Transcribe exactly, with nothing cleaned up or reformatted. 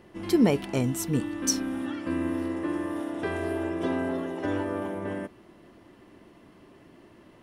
to make ends meet.